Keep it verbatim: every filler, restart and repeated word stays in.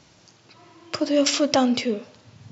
葡萄要负当头。